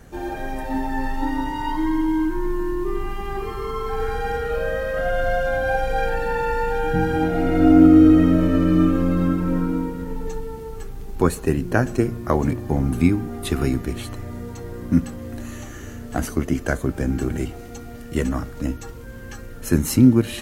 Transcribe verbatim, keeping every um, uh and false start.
Posteritate a unui om viu ce vă iubește. Ascult tic-tacul pendulei. E noapte. Sunt singur și